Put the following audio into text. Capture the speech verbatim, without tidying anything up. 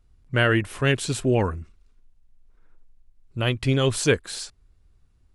Married Frances Warren. nineteen oh six.